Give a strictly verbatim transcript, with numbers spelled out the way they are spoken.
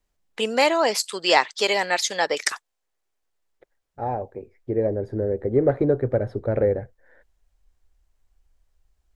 Primero, estudiar, quiere ganarse una beca. Ah, ok, quiere ganarse una beca. Yo imagino que para su carrera.